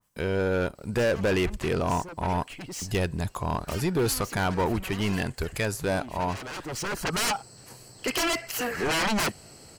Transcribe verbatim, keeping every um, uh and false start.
Ö, de beléptél a, a gyednek a, az időszakába, úgyhogy innentől kezdve a...